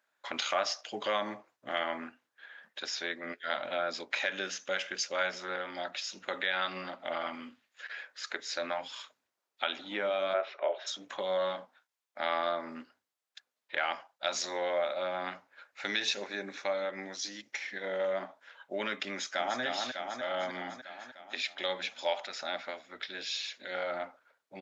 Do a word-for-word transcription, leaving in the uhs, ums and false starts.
Kontrastprogramm. Ähm, deswegen, äh, so Kellis beispielsweise mag ich super gern. Ähm, was gibt's denn noch? Alia ist auch super. Ähm, ja, also äh, für mich auf jeden Fall Musik äh, ohne ging's gar nicht. Gar nicht. Ähm, ich glaube, ich brauche das einfach wirklich, äh, um